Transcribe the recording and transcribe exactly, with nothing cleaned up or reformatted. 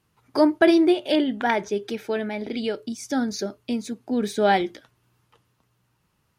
Comprende el valle que forma el río Isonzo en su curso alto.